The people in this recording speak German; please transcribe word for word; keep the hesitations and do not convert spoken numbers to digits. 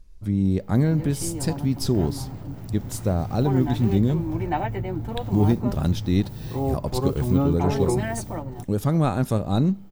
Wie Angeln bis Z wie Zoos gibt es da alle möglichen Dinge, wo hinten dran steht, ja, ob es geöffnet oder geschlossen ist. Und wir fangen mal einfach an